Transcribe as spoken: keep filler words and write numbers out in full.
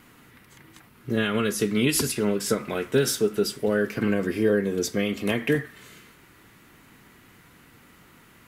Now when it's in use, it's going to look something like this, with this wire coming over here into this main connector.